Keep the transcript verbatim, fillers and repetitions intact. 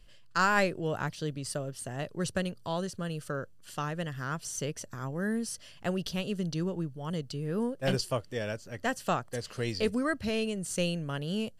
I will actually be so upset. We're spending all this money for five and a half, six hours, and we can't even do what we want to do. That and is fucked. Yeah, that's like, that's fucked. That's crazy. If we were paying insane money,